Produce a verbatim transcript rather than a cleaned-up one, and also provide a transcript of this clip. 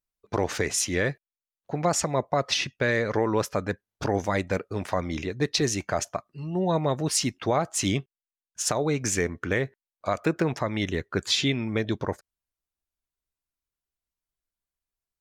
profesie, cumva să mă apat și pe rolul ăsta de provider în familie. De ce zic asta? Nu am avut situații sau exemple, atât în familie cât și în mediul profesional,